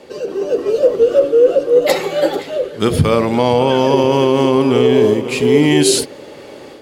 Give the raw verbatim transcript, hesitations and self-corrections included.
به فرمان کیست